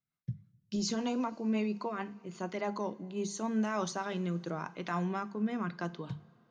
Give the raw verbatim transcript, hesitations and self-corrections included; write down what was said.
Gizon-emakume bikoan, esaterako, gizon da osagai neutroa eta emakume markatua.